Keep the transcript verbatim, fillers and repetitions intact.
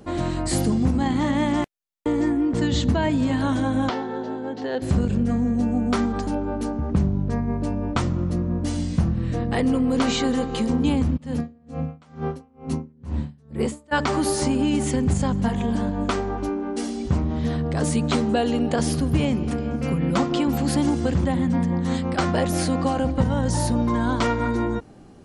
Sto momento sbagliato è fornuto e non mi riuscirò più niente, resta così senza parlare, casi più belli in tasto vientre, con gli occhi infusi in un perdente che ha perso cuore per suonare.